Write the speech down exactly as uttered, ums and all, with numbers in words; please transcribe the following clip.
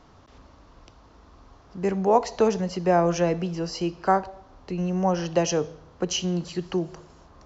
sberbox тоже на тебя уже обиделся и как ты не можешь даже починить youtube